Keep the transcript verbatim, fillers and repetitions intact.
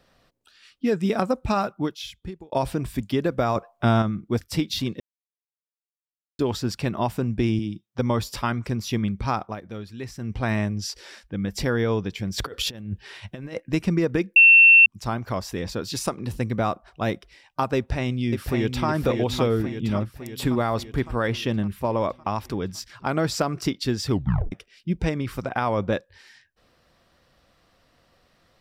Yeah, the other part which people often forget about um, with teaching resources can often be the most time-consuming part, like those lesson plans, the material, the transcription, and there, there can be a big time cost there. So it's just something to think about. Like, are they paying you for your time, but also, you know, two hours preparation and follow up afterwards? I know some teachers who like, you pay me for the hour, but